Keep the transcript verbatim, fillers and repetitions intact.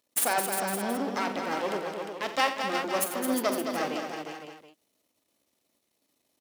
ಸಾವಿರದ ಮೂರು ಆಟಗಾರರು ಅಟ್ಯಾಕ್ ಮಾಡುವ ಸ್ಥಾನದಲ್ಲಿದ್ದಾರೆ.